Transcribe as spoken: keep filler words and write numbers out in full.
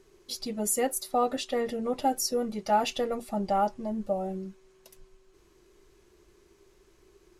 Die bis jetzt vorgestellte Notation die Darstellung von Daten in Bäumen.